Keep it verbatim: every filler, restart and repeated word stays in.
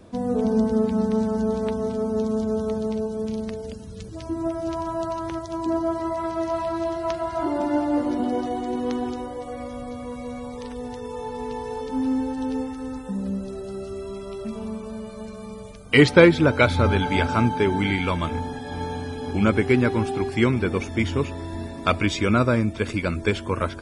Esta es la casa del viajante Willy Loman, una pequeña construcción de dos pisos aprisionada entre gigantescos rascacielos.